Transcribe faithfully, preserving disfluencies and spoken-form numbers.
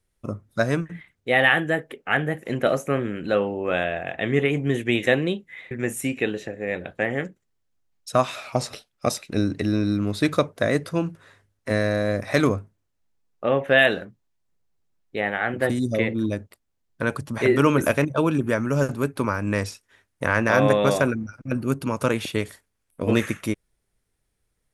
فاهم؟ يعني عندك عندك انت اصلا لو آه، امير عيد مش بيغني المزيكا اللي شغاله، فاهم؟ صح، حصل حصل ال- الموسيقى بتاعتهم آه حلوة. اه فعلا. يعني عندك. وفي هقول لك، انا كنت بحب إيه- لهم اس- الاغاني قوي اللي بيعملوها دويتو مع الناس. يعني عندك مثلا اه. لما عمل دويتو مع طارق الشيخ، اغنية اوف. الكيك.